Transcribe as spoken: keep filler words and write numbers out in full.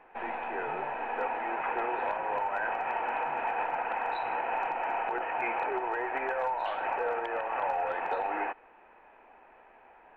Whiskey two radio, Ontario, Norway, W.